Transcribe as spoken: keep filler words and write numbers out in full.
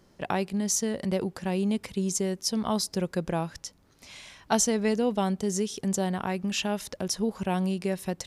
Ereignisse in der Ukraine-Krise zum Ausdruck gebracht. Azevedo wandte sich in seiner Eigenschaft als hochrangiger Vertreter